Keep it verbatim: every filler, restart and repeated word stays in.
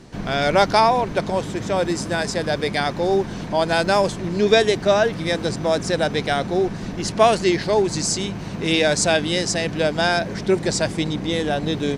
Un record de construction résidentielle à Bécancour. On annonce une nouvelle école qui vient de se bâtir à Bécancour. Il se passe des choses ici et euh, ça vient simplement, je trouve que ça finit bien l'année deux mille.